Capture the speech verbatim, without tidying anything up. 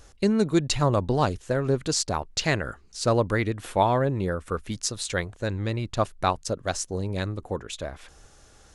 In the good town of Blythe there lived a stout tanner, celebrated far and near for feats of strength and many tough bouts at wrestling and the quarterstaff.